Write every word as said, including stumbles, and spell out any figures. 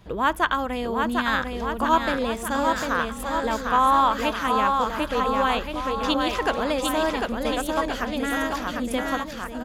ว่าจะเอาเร็วเนี่ยก็เป็นเลเซอร์ค่ะแล้วก็ให้ทายาควบคู่ไปด้วยทีนี้ถ้าเกิดว่าเลเซอร์เนี่ยคุณเจก็ต้องพักหน้าค่ะคุณเจพอ